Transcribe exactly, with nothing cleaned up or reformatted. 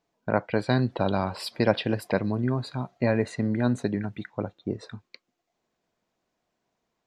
Rappresenta la "sfera celeste armoniosa" e ha le sembianze di una piccola chiesa.